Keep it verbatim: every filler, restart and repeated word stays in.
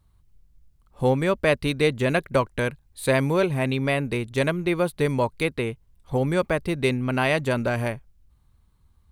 Homeopathy ਦੇ ਜਨਕ doctor Samuel Hahnemann ਦੇ ਜਨਮ ਦਿਵਸ ਦੇ ਮੌਕੇ ਤੇ ਹੋਮਿਓਪੈਥੀ ਦਿਨ ਮਨਾਇਆ ਜਾਂਦਾ ਹੈ।